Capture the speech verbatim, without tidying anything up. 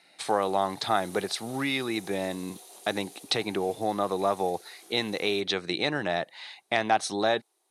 for a long time, but it's really been, I think, taken to a whole nother level in the age of the internet. And that's led